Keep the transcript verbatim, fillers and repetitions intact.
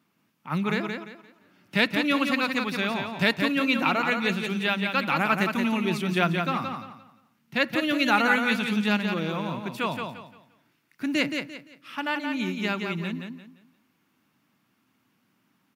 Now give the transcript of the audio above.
안 그래요? 안 그래요? 대통령을 생각해 보세요. 대통령이 나라를 위해서 존재합니까? 나라가 대통령을 위해서 존재합니까? 대통령이 나라를 위해서 존재하는 거예요. 그렇죠? 근데 하나님이 얘기하고 있는